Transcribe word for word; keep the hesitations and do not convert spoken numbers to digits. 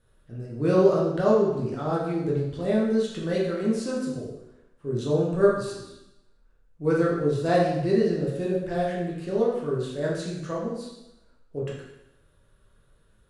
and they will undoubtedly argue that he planned this to make her insensible for his own purposes, whether it was that he did it in a fit of passion to kill her for his fancied troubles, or to